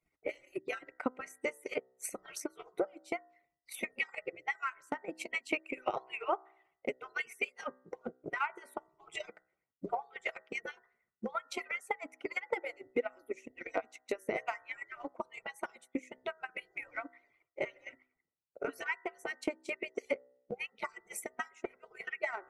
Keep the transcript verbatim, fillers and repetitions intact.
Yani kapasitesi sınırsız olduğu için sünger gibi ne versen içine çekiyor, alıyor. E, dolayısıyla bu nerede son bulacak, ne olacak ya da bunun çevresel etkileri de beni biraz düşündürüyor açıkçası. Evet, yani o konuyu mesela hiç düşündüm mü bilmiyorum. E, özellikle mesela ChatGPT'nin kendisinden şöyle bir uyarı geldi